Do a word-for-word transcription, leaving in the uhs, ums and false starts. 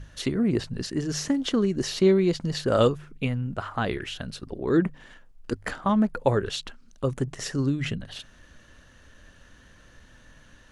Seriousness is essentially the seriousness of, in the higher sense of the word, the comic artist of the disillusionist.